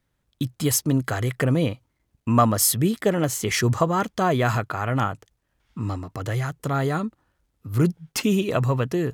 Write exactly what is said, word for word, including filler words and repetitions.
इत्यस्मिन् कार्यक्रमे मम स्वीकरणस्य शुभवार्तायाः कारणात् मम पदयात्रायां वृद्धिः अभवत्।